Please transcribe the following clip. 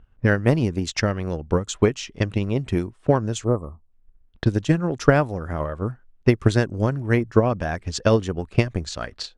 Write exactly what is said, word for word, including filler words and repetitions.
There are many of these charming little brooks which, emptying into, form this river. To the general traveler, however, they present one great drawback as eligible camping sites.